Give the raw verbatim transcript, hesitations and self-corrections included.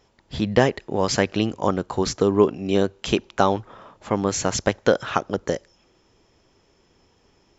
he died while cycling on A coastal road near Cape Town from A suspected heart attack